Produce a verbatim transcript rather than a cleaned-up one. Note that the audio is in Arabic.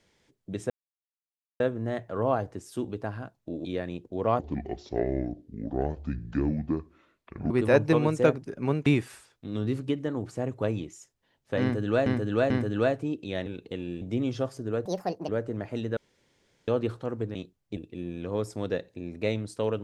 بسبب انها راعت السوق بتاعها، ويعني وراعت الاسعار وراعت الجوده، وبتقدم منتج نضيف نضيف جدا وبسعر كويس. فانت مم. دلوقتي انت دلوقتي انت دلوقتي يعني ال- اديني شخص دلوقتي يدخل دلوقتي المحل ده يقعد يختار بين اللي هو اسمه ده اللي جاي مستورد